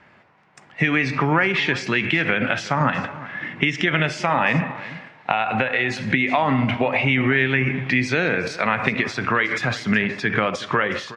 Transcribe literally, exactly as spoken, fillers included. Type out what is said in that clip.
who is graciously given a sign. He's given a sign uh, that is beyond what he really deserves. And I think it's a great testimony to God's grace.